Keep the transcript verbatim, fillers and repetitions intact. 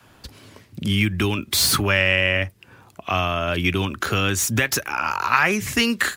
you don't swear, uh, you don't curse. That I think